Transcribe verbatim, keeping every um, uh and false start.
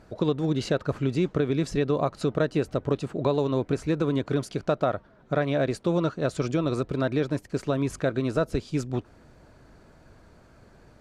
Около двух десятков людей провели в среду акцию протеста против уголовного преследования крымских татар, ранее арестованных и осужденных за принадлежность к исламистской организации «Хизбут».